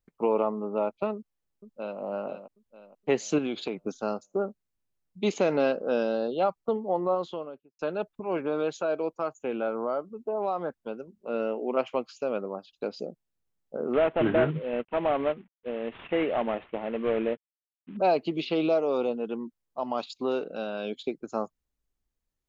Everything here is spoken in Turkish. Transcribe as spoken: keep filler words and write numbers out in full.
programda zaten. E, Testsiz yüksek lisanstı. Bir sene e, yaptım. Ondan sonraki sene proje vesaire o tarz şeyler vardı. Devam etmedim. E, uğraşmak istemedim açıkçası. E, Hı Zaten ben hı. e, tamamen e, şey amaçlı hani böyle belki bir şeyler öğrenirim amaçlı e, yüksek lisans